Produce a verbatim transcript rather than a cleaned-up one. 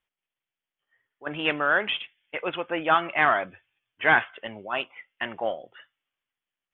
When he emerged, it was with a young Arab, dressed in white and gold.